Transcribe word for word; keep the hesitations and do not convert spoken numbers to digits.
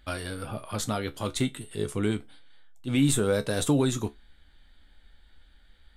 har snakket praktikforløb, det viser jo, at der er stor risiko.